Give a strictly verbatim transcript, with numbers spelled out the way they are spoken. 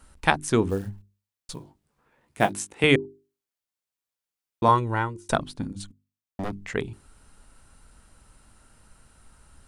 cat silver, cat's tail, long round substance, nut tree.